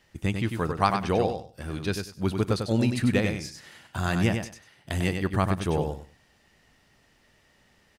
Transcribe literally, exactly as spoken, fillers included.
Thank, Thank you for the Prophet Joel, who just was with us only two days. Uh, and yet, and yet your Prophet Joel